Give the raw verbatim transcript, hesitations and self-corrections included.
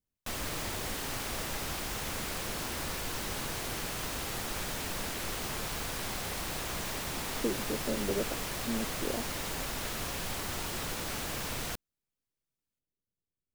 Sí, yo estoy en Bogotá, en mi ciudad.